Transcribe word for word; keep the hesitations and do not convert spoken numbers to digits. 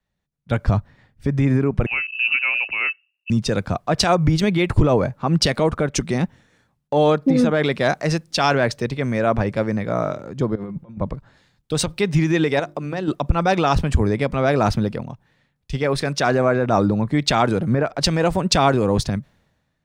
रखा, फिर धीरे धीरे ऊपर नीचे रखा। अच्छा अब बीच में गेट खुला हुआ है, हम चेकआउट कर चुके हैं और तीसरा बैग लेके आया। ऐसे चार बैग्स थे, ठीक है, मेरा, भाई का, विनय का, जो भी पापा का, तो सबके धीरे धीरे लेके आ रहा। अब मैं अपना बैग लास्ट में छोड़ दिया कि अपना बैग लास्ट में लेके आऊँगा, ठीक है, उसके अंदर चार्जर वार्जर डाल दूंगा क्योंकि चार्ज हो रहा है मेरा। अच्छा मेरा फ़ोन चार्ज हो रहा है उस टाइम,